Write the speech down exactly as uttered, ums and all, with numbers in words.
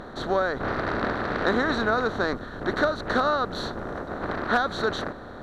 this way. And here's another thing, because cubs have such